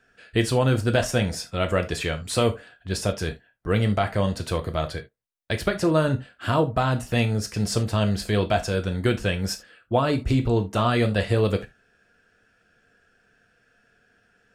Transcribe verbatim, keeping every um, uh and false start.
It's one of the best things that I've read this year, so I just had to bring him back on to talk about it. Expect to learn how bad things can sometimes feel better than good things, why people die on the hill of a